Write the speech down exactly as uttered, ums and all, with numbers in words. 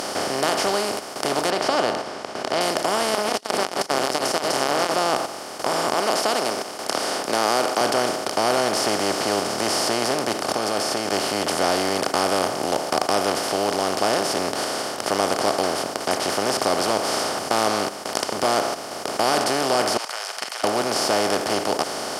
naturally, people get excited. And I am as excited. However, uh, I'm not starting him. No, I, I don't. I don't see the appeal this season because I see the huge value in other uh, other forward line players in from other club, or actually from this club as well. Um, but I do like Zorko. I wouldn't say that people